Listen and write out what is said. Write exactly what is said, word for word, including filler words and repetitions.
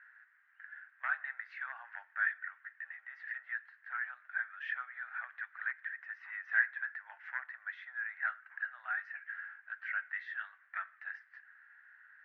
My name is Johan van Puinbroek, and in this video tutorial I will show you how to collect with the C S I twenty-one forty Machinery Health Analyzer a traditional pump test.